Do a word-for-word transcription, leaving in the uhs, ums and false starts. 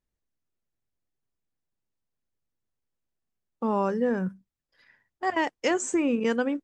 Olha, é, é assim, eu não me